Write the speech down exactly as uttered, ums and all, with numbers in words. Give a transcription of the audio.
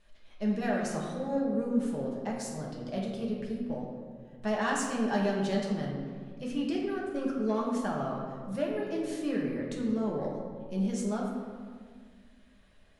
Embarrass a whole room full of excellent and educated people by asking a young gentleman if he did not think Longfellow very inferior to Lowell in his love